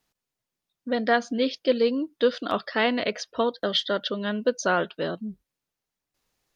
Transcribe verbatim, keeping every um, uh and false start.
Wenn das nicht gelingt, dürfen auch keine Exporterstattungen bezahlt werden.